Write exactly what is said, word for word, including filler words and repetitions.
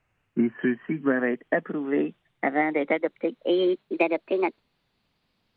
Et ceux-ci doivent être approuvés avant d'être adoptés. Et d'adopter notre